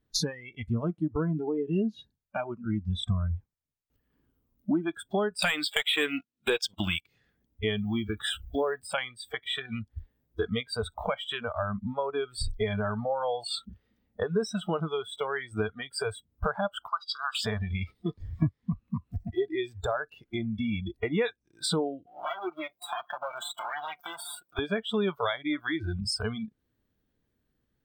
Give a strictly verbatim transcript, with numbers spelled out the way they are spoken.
say, if you like your brain the way it is, I wouldn't read this story. We've explored science fiction that's bleak, and we've explored science fiction that makes us question our motives and our morals, and this is one of those stories that makes us perhaps question our sanity. It is dark indeed, and yet, so why would we talk about a story like this? There's actually a variety of reasons. I mean,